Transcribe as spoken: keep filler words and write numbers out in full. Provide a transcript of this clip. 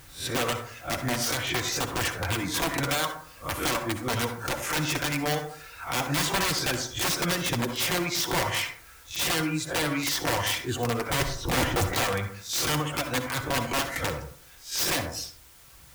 So I've met Sasha Selfish, what he's talking about. I feel like we've not got friendship anymore. Uh, and this one else says, just to mention that cherry squash, Cherry's Berry Squash is one of the best squashes going, so much better than apple and blackcurrant. Says,